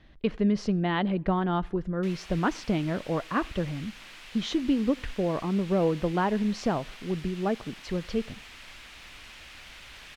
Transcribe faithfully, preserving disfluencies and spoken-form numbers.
If the missing man had gone off with Maurice the mustanger, or after him, he should be looked for on the road the latter himself would be likely to have taken.